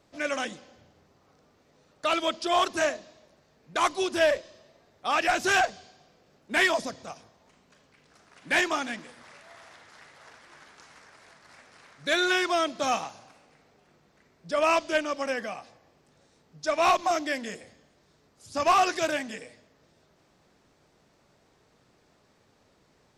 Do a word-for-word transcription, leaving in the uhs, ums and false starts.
ने लड़ाई। कल वो चोर थे, डाकू थे, आज ऐसे नहीं हो सकता, नहीं मानेंगे, दिल नहीं मानता, जवाब देना पड़ेगा, जवाब मांगेंगे, सवाल करेंगे।